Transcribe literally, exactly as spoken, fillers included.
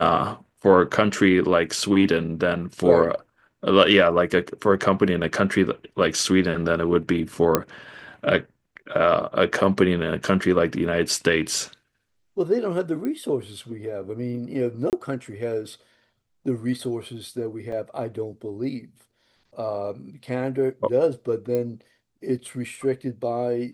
uh, for a country like Sweden than Right. for uh, yeah, like a for a company in a country like Sweden than it would be for a uh, a company in a country like the United States. Well, they don't have the resources we have. I mean, you know, no country has the resources that we have, I don't believe. Um, Canada does, but then it's restricted by